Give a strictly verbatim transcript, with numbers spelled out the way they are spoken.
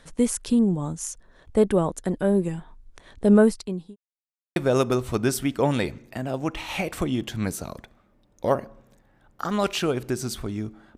this king was, there dwelt an ogre, the most inhuman. Available for this week only, and I would hate for you to miss out. Or, I'm not sure if this is for you,